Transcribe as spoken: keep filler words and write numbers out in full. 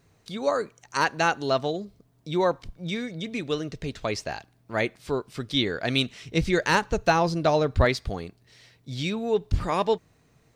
you are at that level, you are you you'd be willing to pay twice that, right? For for gear. I mean, if you're at the one thousand dollars price point, you will probably